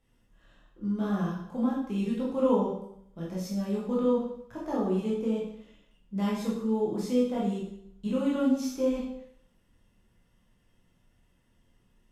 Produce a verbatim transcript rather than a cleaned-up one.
まあ困っているところを私がよほど肩を入れて内職を教えたりいろいろにして